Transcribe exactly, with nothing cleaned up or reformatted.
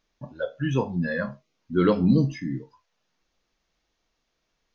la plus ordinaire de leur monture.